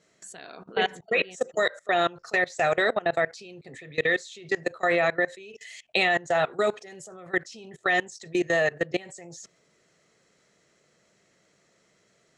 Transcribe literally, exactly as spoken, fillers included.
So that's great support from Claire Souter, one of our teen contributors. She did the choreography and uh, roped in some of her teen friends to be the, the dancing